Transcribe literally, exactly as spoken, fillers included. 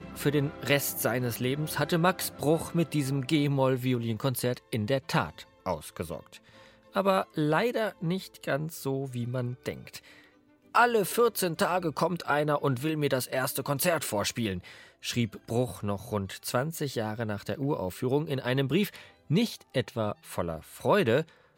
Für den Rest seines Lebens hatte Max Bruch mit diesem G-Moll-Violinkonzert in der Tat ausgesorgt. Aber leider nicht ganz so, wie man denkt. »Alle vierzehn Tage kommt einer und will mir das erste Konzert vorspielen«, schrieb Bruch noch rund zwanzig Jahre nach der Uraufführung in einem Brief, nicht etwa voller Freude,